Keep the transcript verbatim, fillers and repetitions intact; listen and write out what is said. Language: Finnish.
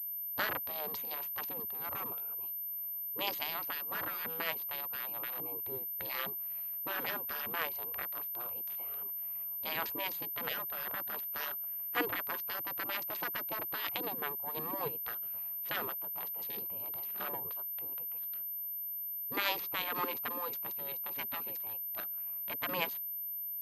Tarpeen sijasta syntyy romaani. Mies ei osaa varoa naista, joka ei ole hänen tyyppiään, vaan antaa naisen rakastaa itseään. Ja jos mies sitten alkaa rakastaa, hän rakastaa tätä naista sata kertaa enemmän kuin muita, saamatta tästä silti edes halunsa tyydytystä. Näistä ja monista muista syistä se tosiseikka, että mies